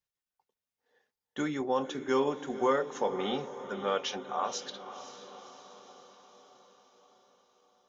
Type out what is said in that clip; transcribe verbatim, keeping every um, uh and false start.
"Do you want to go to work for me?" the merchant asked.